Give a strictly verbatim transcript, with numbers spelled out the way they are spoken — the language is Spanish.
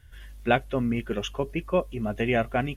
Plancton microscópico y materia orgánica